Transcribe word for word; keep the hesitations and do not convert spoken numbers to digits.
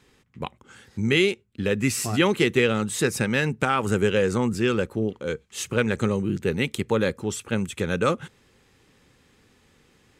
Bon. Mais la décision ouais. qui a été rendue cette semaine par, vous avez raison de dire, la Cour euh, suprême de la Colombie-Britannique, qui n'est pas la Cour suprême du Canada,